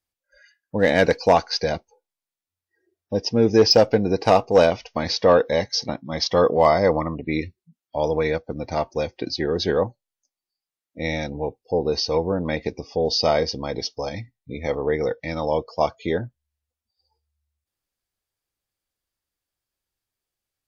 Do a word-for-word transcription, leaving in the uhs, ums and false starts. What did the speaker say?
We're going to add a clock step. Let's move this up into the top left, my start X and my start Y. I want them to be all the way up in the top left at zero, zero. And we'll pull this over and make it the full size of my display. We have a regular analog clock here.